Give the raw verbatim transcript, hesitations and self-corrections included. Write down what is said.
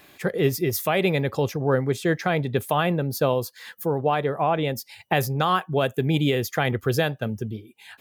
is is fighting in a culture war in which they're trying to define themselves for a wider audience as not what the media is trying to present them to be.